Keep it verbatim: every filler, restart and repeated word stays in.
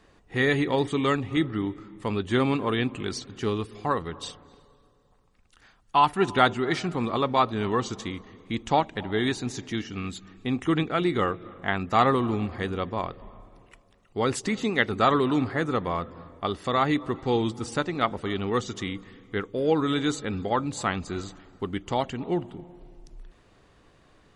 Here he also learned Hebrew from the German Orientalist Joseph Horowitz. After his graduation from the Allahabad University, he taught at various institutions, including Aligarh and Darul Uloom Hyderabad. Whilst teaching at the Darul Uloom Hyderabad, Al-Farahi proposed the setting up of a university where all religious and modern sciences would be taught in Urdu.